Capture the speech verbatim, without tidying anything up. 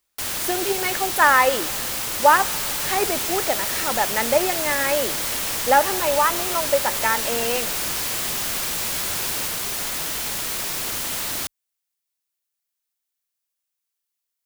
ซึ่งพี่ไม่เข้าใจว่าให้ไปพูดกับนักข่าวแบบนั้นได้ยังไงแล้วทำไมว่านไม่ลงไปจัดการเอง